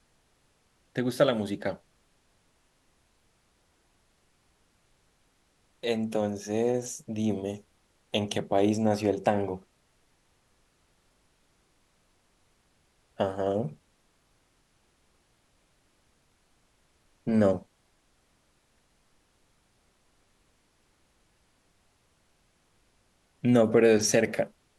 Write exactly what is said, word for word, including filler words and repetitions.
¿Te gusta la música? Entonces, dime, ¿en qué país nació el tango? Ajá, no. No, pero es cerca.